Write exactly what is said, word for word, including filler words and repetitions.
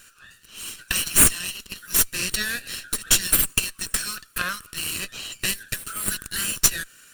I decided it was better to just get the code out there and improve it later.